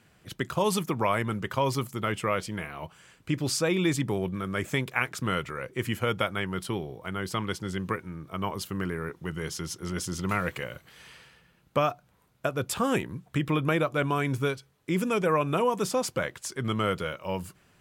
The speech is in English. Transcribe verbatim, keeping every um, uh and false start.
It's because of the rhyme and because of the notoriety now. People say Lizzie Borden and they think axe murderer, if you've heard that name at all. I know some listeners in Britain are not as familiar with this as, as listeners in America. But at the time, people had made up their mind that even though there are no other suspects in the murder of